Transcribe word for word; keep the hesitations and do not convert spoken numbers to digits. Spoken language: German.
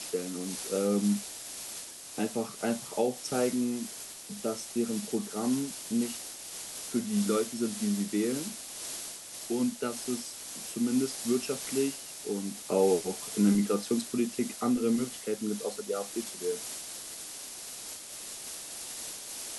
stellen und ähm, einfach, einfach aufzeigen, dass deren Programm nicht für die Leute sind, die sie wählen, und dass es zumindest wirtschaftlich und auch in der Migrationspolitik andere Möglichkeiten gibt, außer die AfD zu wählen.